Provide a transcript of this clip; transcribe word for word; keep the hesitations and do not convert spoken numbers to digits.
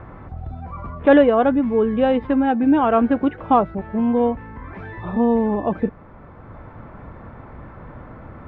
चलो यार अभी बोल दिया इसे, मैं अभी मैं आराम से कुछ खा सकूंगा। हाँ आखिर